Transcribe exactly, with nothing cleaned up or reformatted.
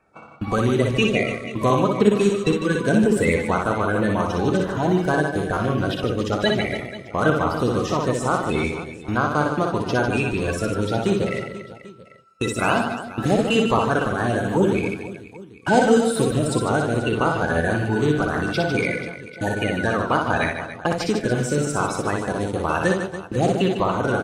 बनी रहती है। गौमूत्र की तीव्र गंध से वातावरण में मौजूद हानिकारक कीटाणु नष्ट हो जाते हैं और वास्तु दोषों के साथ ही नकारात्मक ऊर्जा भी बेअसर हो जाती है। तीसरा, घर के बाहर बनाए रंगोली। हर रोज सुबह सुबह घर के बाहर रंगोली बनानी चाहिए। घर के अंदर और बाहर अच्छी तरह से साफ सफाई करने के बाद घर के बाहर